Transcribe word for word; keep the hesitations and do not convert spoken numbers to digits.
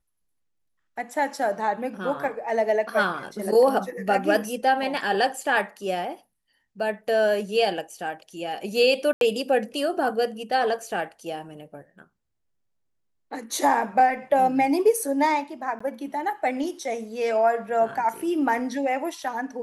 अच्छा अच्छा, धार्मिक बुक हाँ अलग अलग पढ़ने हाँ, अच्छे वो लगते हैं, मुझे लगा कि भगवत इस। गीता मैंने अलग स्टार्ट किया है, बट ये अलग स्टार्ट किया है। ये तो डेली पढ़ती हूँ, भगवत गीता अलग स्टार्ट किया है मैंने पढ़ना। अच्छा, बट हम्म। मैंने भी सुना है कि भागवत गीता ना पढ़नी चाहिए, और अ, हाँ जी। काफी मन जो है वो शांत हो